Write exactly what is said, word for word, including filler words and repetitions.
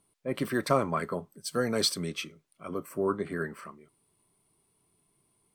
Thank you for your time, Michael. It's very nice to meet you. I look forward to hearing from you.